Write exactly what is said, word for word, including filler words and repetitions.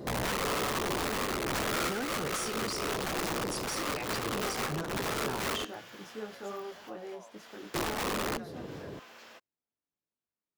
No, it's secrecy. It's specific activities are not knowledge. Silencioso puedes desconectar.